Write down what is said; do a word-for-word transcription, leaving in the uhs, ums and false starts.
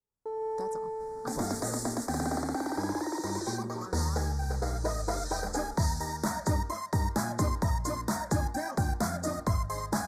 That's all.